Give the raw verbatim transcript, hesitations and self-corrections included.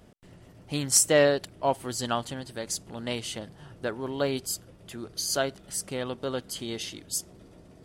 He instead offers an alternative explanation that relates to site scalability issues.